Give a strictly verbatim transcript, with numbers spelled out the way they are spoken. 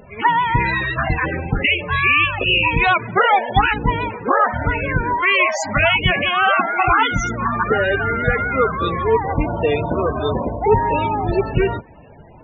Ja, brommel! Vi springer hela plats! Där är gubben och titta en gubben och en gubben.